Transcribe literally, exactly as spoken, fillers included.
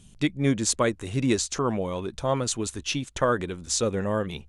Dick knew despite the hideous turmoil that Thomas was the chief target of the Southern Army.